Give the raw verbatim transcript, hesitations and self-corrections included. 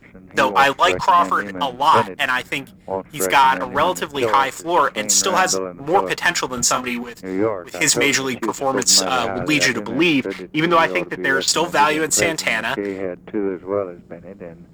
Though I like Crawford a lot, and I think he's got a relatively high floor and still has more potential than somebody with, with his major league performance uh, would lead you to believe, even though I think that there's still value in Santana.